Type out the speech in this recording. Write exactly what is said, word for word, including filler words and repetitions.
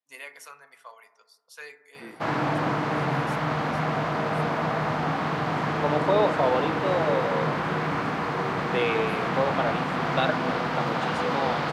diría que son de mis favoritos. O sea, eh, como juego favorito de juego para disfrutar, me gusta muchísimo